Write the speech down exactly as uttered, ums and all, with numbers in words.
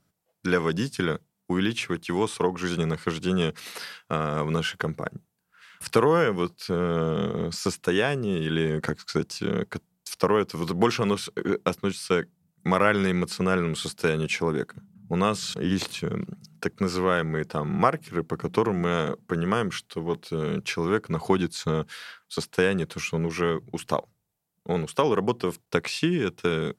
для водителя увеличивать его срок жизни нахождения в нашей компании. Второе, вот состояние, или, как сказать, второе, это вот больше оно относится к морально-эмоциональному состоянию человека. У нас есть так называемые там маркеры, по которым мы понимаем, что вот человек находится в состоянии, то, что он уже устал. Он устал, работа в такси, это